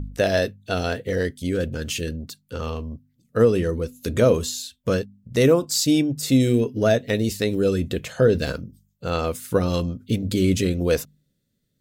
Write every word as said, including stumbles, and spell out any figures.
that uh, Eric, you had mentioned um, earlier with the ghosts, but they don't seem to let anything really deter them uh, from engaging with